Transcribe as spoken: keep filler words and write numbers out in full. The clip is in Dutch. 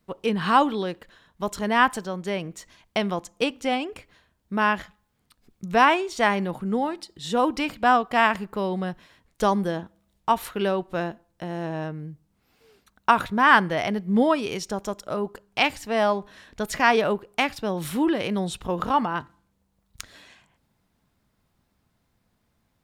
inhoudelijk wat Renate dan denkt en wat ik denk. Maar wij zijn nog nooit zo dicht bij elkaar gekomen dan de afgelopen um, acht maanden. En het mooie is dat dat ook echt wel, dat ga je ook echt wel voelen in ons programma.